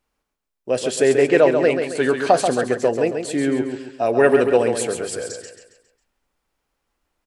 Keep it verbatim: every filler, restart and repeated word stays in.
Let's just say they get a link, so your customer gets a link to uh, whatever the billing service is.